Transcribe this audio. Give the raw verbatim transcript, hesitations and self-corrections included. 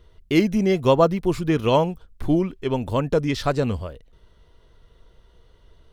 এই দিনে গবাদি পশুদের রং, ফুল এবং ঘণ্টা দিয়ে সাজানো হয়।